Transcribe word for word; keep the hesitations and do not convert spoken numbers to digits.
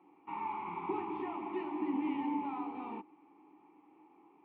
Put your filthy hands all over.